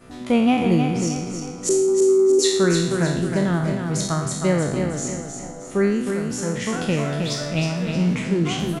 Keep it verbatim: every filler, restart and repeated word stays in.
They at least free from economic responsibilities, free from social cares and intrusion.